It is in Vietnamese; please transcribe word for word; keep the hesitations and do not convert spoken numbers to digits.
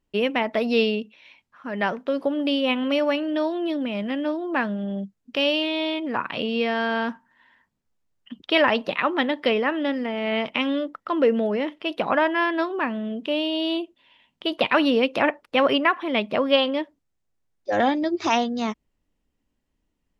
Vậy á bà, tại vì hồi đợt tôi cũng đi ăn mấy quán nướng nhưng mà nó nướng bằng cái loại ờ, cái loại chảo mà nó kỳ lắm nên là ăn có bị mùi á. Cái chỗ đó nó nướng bằng cái cái chảo gì á, chảo chảo inox hay là chảo gang á? Chỗ đó nướng than nha.